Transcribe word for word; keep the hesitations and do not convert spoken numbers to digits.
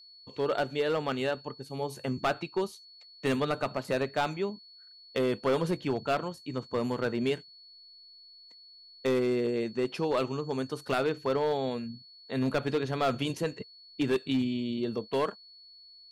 autor admira a la humanidad porque somos empáticos, tenemos la capacidad de cambio, eh, podemos equivocarnos y nos podemos redimir. Eh, de hecho, algunos momentos clave fueron en un capítulo que se llama Vincent y, de, y el Doctor,